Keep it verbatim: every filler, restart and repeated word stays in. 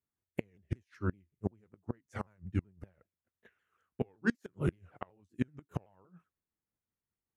and history, and we have a great time doing that. Well, recently I was in the car